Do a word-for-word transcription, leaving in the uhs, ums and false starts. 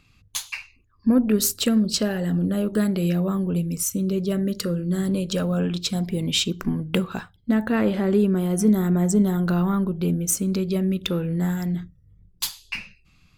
Modus Kyo mukyala Munnayuganda eyawangula emisinde gya mita olunaana egya World Championship mu Doha. Nakai Halima yazina amazina ng'awangudde emisinde gya mita olunaana.